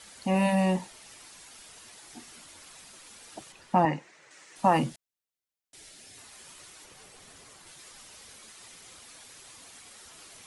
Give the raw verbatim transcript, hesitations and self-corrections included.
へえ。はい。はい。